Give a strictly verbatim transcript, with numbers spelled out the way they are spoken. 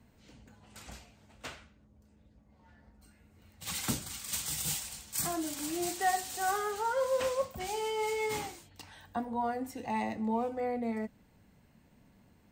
I'm going to add more marinara.